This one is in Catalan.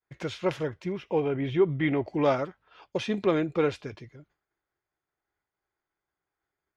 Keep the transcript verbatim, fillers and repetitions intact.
efectes refractius o de visió binocular o simplement per estètica.